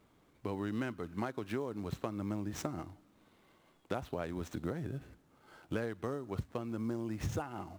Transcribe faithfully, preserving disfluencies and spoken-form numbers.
But remember, Michael Jordan was fundamentally sound. That's why he was the greatest. Larry Bird was fundamentally sound.